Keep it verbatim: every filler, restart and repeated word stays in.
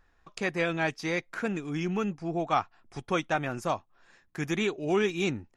어떻게 대응할지에 큰 의문 부호가 붙어 있다면서 그들이 올 인,